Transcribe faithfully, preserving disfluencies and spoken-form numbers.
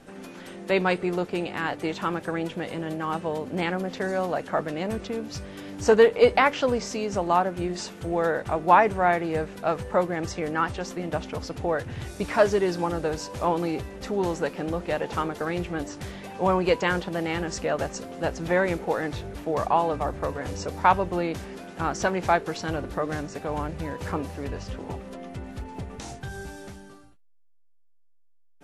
They might be looking at the atomic arrangement in a novel nanomaterial like carbon nanotubes. So that it actually sees a lot of use for a wide variety of, of programs here, not just the industrial support, because it is one of those only tools that can look at atomic arrangements. When we get down to the nanoscale, that's, that's very important for all of our programs. So probably uh, seventy-five percent of the programs that go on here come through this tool.